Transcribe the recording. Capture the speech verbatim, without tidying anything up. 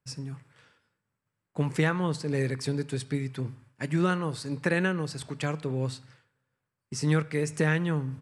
Señor. Confiamos en la dirección de tu Espíritu. Ayúdanos, entrénanos a escuchar tu voz. Y Señor, que este año